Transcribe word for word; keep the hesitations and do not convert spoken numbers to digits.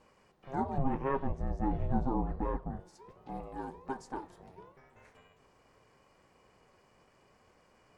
Normally what happens is that he goes already backwards, and uh, Brett stops.